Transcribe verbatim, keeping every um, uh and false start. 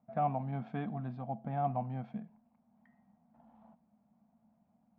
Américains l'ont mieux fait ou les Européens l'ont mieux fait.